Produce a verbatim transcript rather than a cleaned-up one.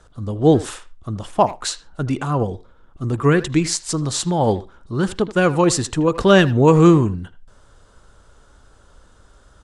and the wolf, and the fox, and the owl, and the great beasts and the small, lift up their voices to acclaim Wahoon.